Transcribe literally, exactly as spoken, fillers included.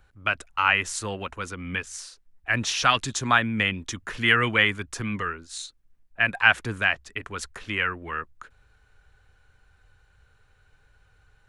But I saw what was amiss, and shouted to my men to clear away the timbers, and after that it was clear work.